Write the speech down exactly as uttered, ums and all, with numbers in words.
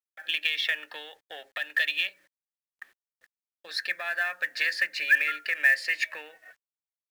Application को open करिए। उसके बाद आप जिस जीमेल के मैसेज को